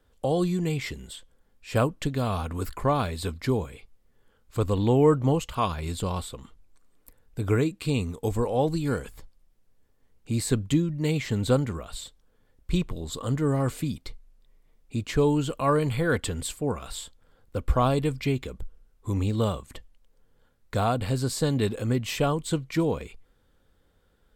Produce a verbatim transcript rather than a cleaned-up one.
All you nations, shout to God with cries of joy, for the Lord Most High is awesome, the great King over all the earth. He subdued nations under us, peoples under our feet. He chose our inheritance for us, the pride of Jacob, whom he loved. God has ascended amid shouts of joy.